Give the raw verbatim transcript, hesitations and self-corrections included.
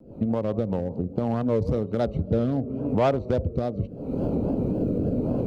em Morada Nova. Então, a nossa gratidão, vários deputados